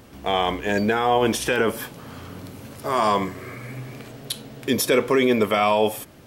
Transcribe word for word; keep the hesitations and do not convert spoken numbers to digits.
Um, and now instead of um, instead of putting in the valve